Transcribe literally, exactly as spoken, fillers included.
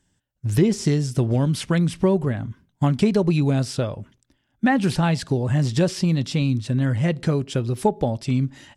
This is the Warm Springs program on K W S O. Madras High School has just seen a change in their head coach of the football team